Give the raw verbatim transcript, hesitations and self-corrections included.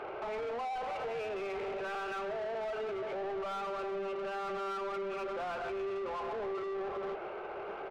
وبالوالدين إحسانا وذي القربى واليتامى والمساكين وقولوا